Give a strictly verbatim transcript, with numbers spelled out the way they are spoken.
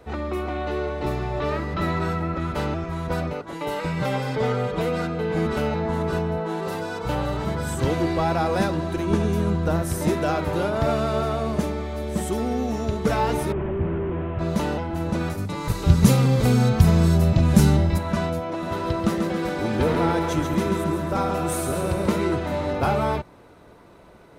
Sou do Paralelo trinta, cidadão sul-brasil. O meu nativismo tá no sangue, tá na